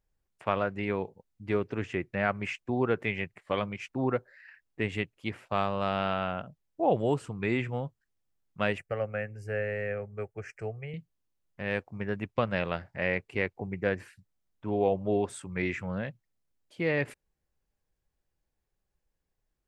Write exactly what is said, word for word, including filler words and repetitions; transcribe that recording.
fala de, o- de outro jeito, né? A mistura, tem gente que fala mistura, tem gente que fala o almoço mesmo, mas pelo menos é o meu costume é comida de panela, é que é comida do almoço mesmo, né? Que é